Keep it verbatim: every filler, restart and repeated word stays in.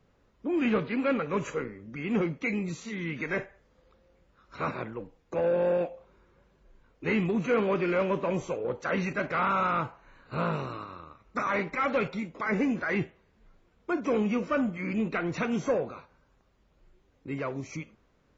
咁你又點解能夠隨便去京師嘅呢？哈哈，六哥，你唔好將我哋兩個當傻仔先得噶。啊，大家都係結拜兄弟，乜仲要分遠近親疏噶？你又說